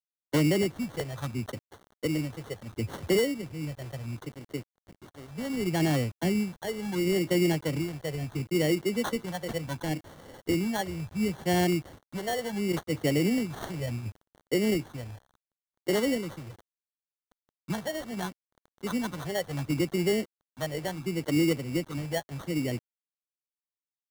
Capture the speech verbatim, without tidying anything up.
Benden etmişse nasıl büyükse. Benden etmişse etmişse. Öyle şeyler tantarım yüksekte. Yo me digan nada. Hay, hay un movimiento, hay una corriente, hay una cultura. Yo sé que van a desembocar en una limpieza, en algo muy especial, en una elección. En una elección. Pero voy a elegir. Mercedes Milá es una persona que nos sigue, bueno, ella me pide que me diga, pero yo con ella en serio.